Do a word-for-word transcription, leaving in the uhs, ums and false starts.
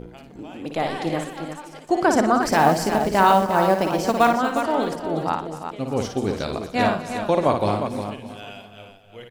mikä ikinä. Kuka se maksaa, jos sitä pitää alkaa jotenkin? Se on varmaan aika kallista puuhaa. No vois kuvitella. Ja, ja korvaakohan